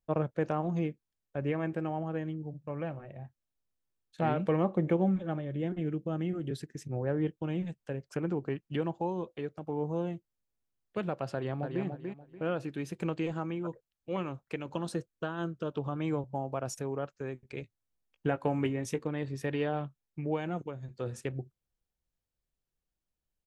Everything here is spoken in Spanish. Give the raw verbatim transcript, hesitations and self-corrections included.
lo respetamos y prácticamente no vamos a tener ningún problema ya. O sea, Sí. por lo menos con- yo con la mayoría de mi grupo de amigos, yo sé que si me voy a vivir con ellos estaría excelente porque yo no jodo, ellos tampoco joden, pues la pasaríamos bien. Pero ahora, si tú dices que no tienes amigos, bueno, que no conoces tanto a tus amigos como para asegurarte de que la convivencia con ellos sí sería buena, pues entonces sí es bu-